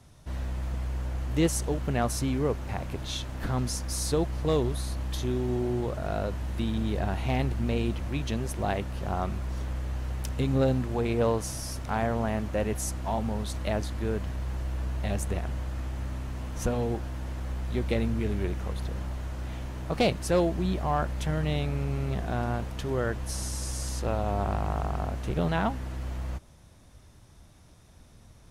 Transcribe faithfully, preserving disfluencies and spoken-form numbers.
This OpenLC Europe package comes so close to uh, the uh, handmade regions like um, England, Wales, Ireland, that it's almost as good as them. So you're getting really, really close to it. Okay, so we are turning uh, towards uh, Tegel now.